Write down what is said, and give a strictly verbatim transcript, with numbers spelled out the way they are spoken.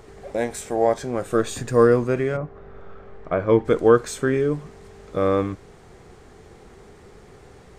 Thanks for watching my first tutorial video. I hope it works for you. Um,